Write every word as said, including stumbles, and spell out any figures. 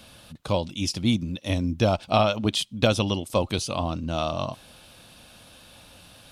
called East of Eden, and uh, uh, which does a little focus on uh,